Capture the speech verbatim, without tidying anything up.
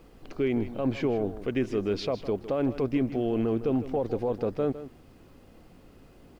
câini, am și o fetiță de șapte opt ani, tot timpul ne uităm foarte, foarte atent.